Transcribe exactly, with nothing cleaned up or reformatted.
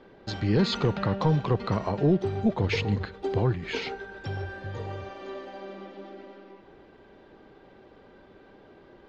sbs.com.au ukośnik Polish.